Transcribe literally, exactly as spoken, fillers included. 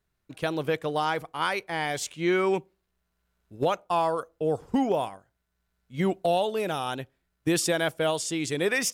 Ken LaVicka Live. I ask you, what are or who are you all in on this N F L season? It is